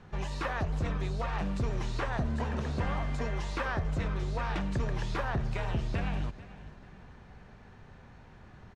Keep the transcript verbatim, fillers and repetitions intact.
Shot, tell me why. Two shot, what the fuck? Two shot, tell me why. Two shot, goddamn.